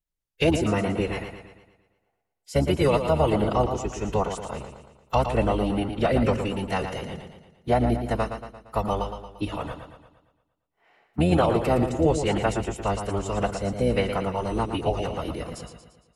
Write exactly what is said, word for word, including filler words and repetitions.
Ensimmäinen virhe. Sen piti olla tavallinen alkusyksyn torstai. Adrenaliinin ja endorfiinin täyteinen. Jännittävä, kamala, ihana. Miina oli käynyt vuosien väsytystaistelun saadakseen T V-kanavalle läpi ohjelmaideansa.